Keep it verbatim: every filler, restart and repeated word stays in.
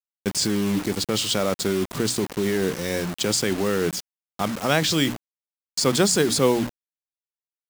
to give a special shout out to Crystal Clear and Just Say Words. I'm I'm actually so just say so